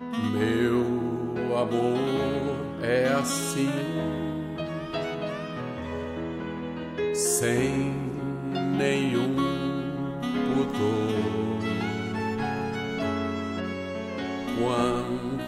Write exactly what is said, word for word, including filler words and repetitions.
Meu amor é assim, sem nenhum pudor. Quando